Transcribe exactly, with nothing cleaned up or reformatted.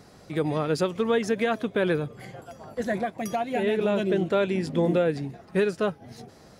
ठीक है माल है। सब तो भाई से क्या तो पहले था एक लाख पैंतालीस एक लाख पैंतालीस दोंदा है जी। फिर था